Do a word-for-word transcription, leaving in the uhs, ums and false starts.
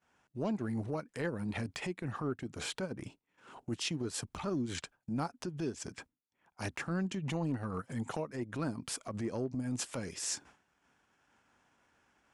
wondering what errand had taken her to the study, which she was supposed not to visit. I turned to join her and caught a glimpse of the old man's face.